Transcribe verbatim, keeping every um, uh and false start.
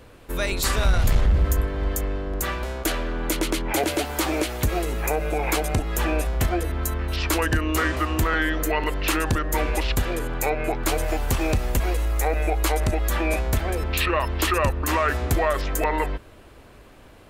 Swinging lane to lane while I'm jamming on my screw. I'ma, I'ma come through. I'ma, I'ma come through. Chop, chop like watts while I'm